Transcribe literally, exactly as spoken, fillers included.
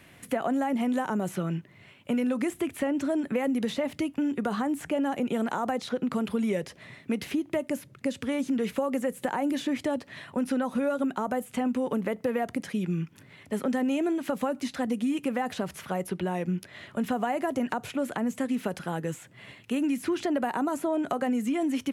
Der Online-Händler Amazon. In den Logistikzentren werden die Beschäftigten über Handscanner in ihren Arbeitsschritten kontrolliert, mit Feedbackgesprächen durch Vorgesetzte eingeschüchtert und zu noch höherem Arbeitstempo und Wettbewerb getrieben. Das Unternehmen verfolgt die Strategie, gewerkschaftsfrei zu bleiben und verweigert den Abschluss eines Tarifvertrages. Gegen die Zustände bei Amazon organisieren sich die